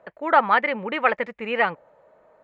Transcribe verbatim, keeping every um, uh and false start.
கூட மாதிரி முடி வளர்த்துட்டு திரியறாங்க.